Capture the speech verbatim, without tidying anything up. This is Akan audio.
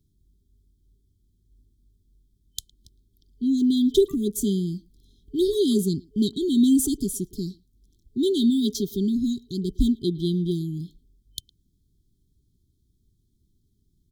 Nantu protein. No reason na ina mensa kasika. Mina mara chifino ho and depend a bienbiara.